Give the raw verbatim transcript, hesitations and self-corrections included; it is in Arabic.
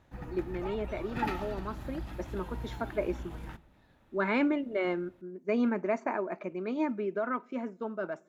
لبنانيه تقريبا وهو مصري، بس ما كنتش فاكره اسمه يعني. وعامل آم، زي مدرسه او اكاديميه بيدرب فيها الزومبا بس.